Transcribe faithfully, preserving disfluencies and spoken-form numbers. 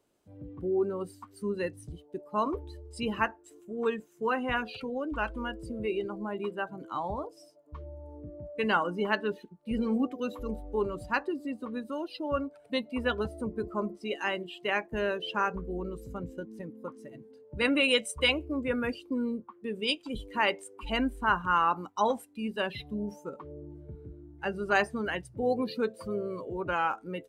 Bonus zusätzlich bekommt. Sie hat wohl vorher schon, warte mal, ziehen wir ihr nochmal die Sachen aus. Genau, sie hatte diesen Mutrüstungsbonus, hatte sie sowieso schon. Mit dieser Rüstung bekommt sie einen Stärke-Schadenbonus von vierzehn Prozent. Wenn wir jetzt denken, wir möchten Beweglichkeitskämpfer haben auf dieser Stufe, also sei es nun als Bogenschützen oder mit